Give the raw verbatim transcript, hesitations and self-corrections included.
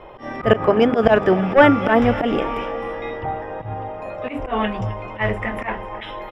Te recomiendo darte un buen baño caliente. Listo, Bonnie. A descansar.